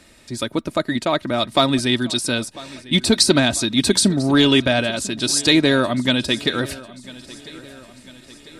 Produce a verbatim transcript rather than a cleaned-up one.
He's like, what the fuck are you talking about? And finally Xavier just says, you took some acid. You took some really bad acid. Just stay there. I'm going to take care of it.